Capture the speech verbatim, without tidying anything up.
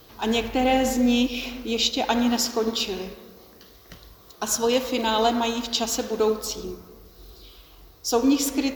A některé z nich ještě ani neskončily. A svoje finále mají v čase budoucím. Jsou v nich skryté